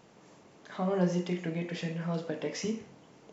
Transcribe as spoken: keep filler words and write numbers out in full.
How Long Does IT Take to get to Shenton House By Taxi